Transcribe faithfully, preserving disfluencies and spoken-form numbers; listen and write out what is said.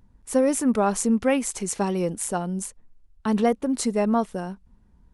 So Isumbras embraced his valiant sons, and led them to their mother.